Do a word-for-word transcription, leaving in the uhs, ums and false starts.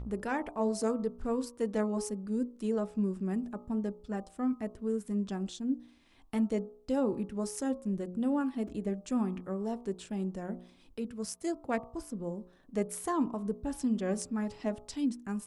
The guard also deposed that there was a good deal of movement upon the platform at Willesden Junction, and that though it was certain that no one had either joined or left the train there, it was still quite possible that some of the passengers might have changed